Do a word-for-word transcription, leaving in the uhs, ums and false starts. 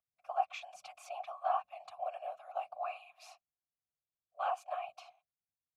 Collections did seem to lap into one another like waves. Last night,